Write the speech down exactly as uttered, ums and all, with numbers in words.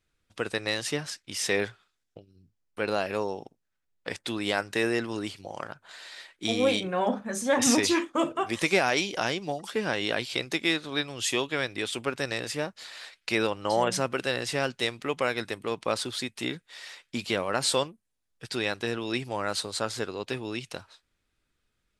pertenencias y ser un verdadero estudiante del budismo, ¿verdad? Uy, Y no, eso ya es mucho. sí, viste que hay, hay monjes, hay, hay gente que renunció, que vendió su pertenencia, que donó Sí. esas pertenencias al templo para que el templo pueda subsistir y que ahora son estudiantes del budismo, ahora son sacerdotes budistas.